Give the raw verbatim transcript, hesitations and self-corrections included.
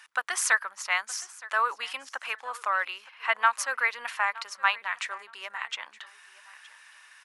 But this circumstance, though it weakened the papal authority, had not so great an effect as might naturally be imagined.